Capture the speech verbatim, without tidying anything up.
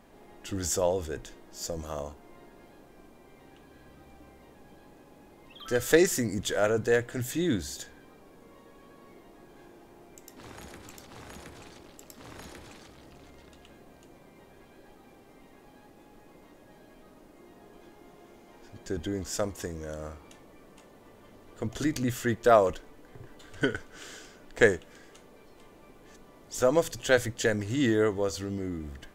to resolve it somehow. They're facing each other, they're confused. They're doing something uh, completely freaked out. Okay. Some of the traffic jam here was removed.